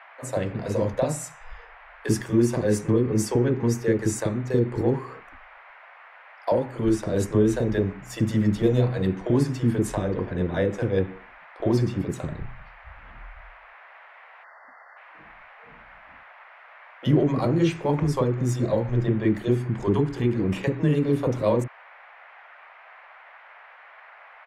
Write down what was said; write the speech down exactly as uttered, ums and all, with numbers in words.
Zeichen. Also auch das ist größer als null und somit muss der gesamte Bruch auch größer als null sein, denn sie dividieren ja eine positive Zahl durch eine weitere positive Zahl. Wie oben angesprochen, sollten Sie auch mit den Begriffen Produktregel und Kettenregel vertraut sein.